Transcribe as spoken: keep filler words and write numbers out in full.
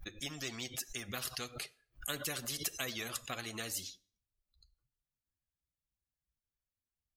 Hindemith et Bartók, interdite ailleurs par les nazis.